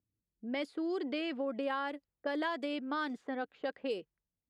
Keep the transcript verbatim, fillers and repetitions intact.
मैसूर दे वोडेयार कला दे म्हान संरक्षक हे।